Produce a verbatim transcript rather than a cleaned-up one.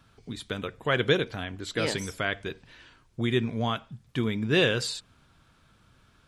We spent a, quite a bit of time discussing yes. the fact that we didn't want doing this